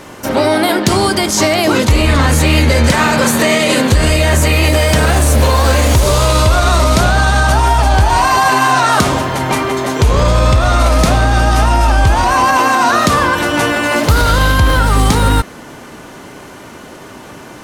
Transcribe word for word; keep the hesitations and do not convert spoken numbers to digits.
Spune-mi tu de ce ultima zi de dragoste e întâia zi de război.